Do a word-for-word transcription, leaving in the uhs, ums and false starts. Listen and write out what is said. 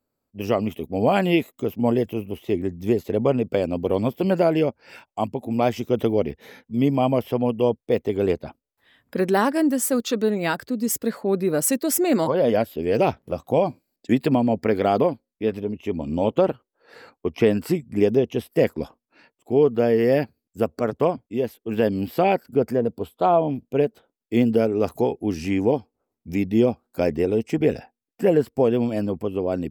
državnih tekmovanjih, ko smo letos dosegli dve srebrni pa eno bronasto medaljo, ampak v mlajši kategoriji. Mi imamo samo do petega leta. Predlagam, da se v Čebelnjak tudi sprehodiva. Saj to smemo? O ja, ja, seveda, lahko. Vidite, imamo pregrado, kjer rečemo noter, učenci gledajo čez steklo. Tako da je zaprto, jaz vzamem sad, ga tle postavim pred in da lahko v živo vidijo, kaj delajo čebele. Tle spodaj imam en opazovalni